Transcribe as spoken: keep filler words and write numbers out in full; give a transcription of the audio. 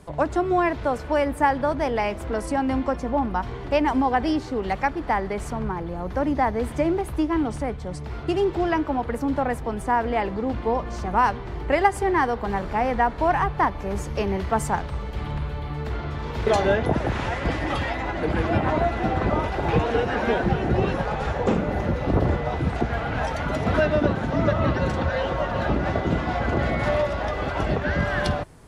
Ocho muertos fue el saldo de la explosión de un coche bomba en Mogadishu, la capital de Somalia. Autoridades ya investigan los hechos y vinculan como presunto responsable al grupo Shabab, relacionado con Al Qaeda por ataques en el pasado.